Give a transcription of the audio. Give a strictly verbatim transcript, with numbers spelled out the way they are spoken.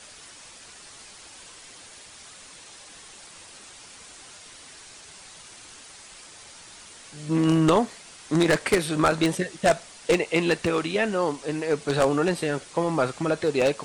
No, mira que eso es más bien, se- o sea, en, en la teoría no, en, eh, pues a uno le enseñan como más como la teoría de